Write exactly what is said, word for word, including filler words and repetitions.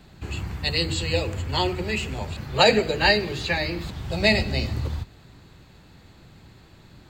and N C Os, non-commissioned officers. Later, the name was changed, the Minutemen.